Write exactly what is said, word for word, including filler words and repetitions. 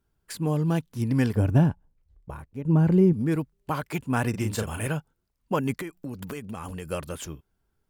मलमा किनमेल गर्दा पाकेटमारले मेरो पाकेट मारिदिन्छ भनेर म निकै उद्वेगमा आउने गर्दछु।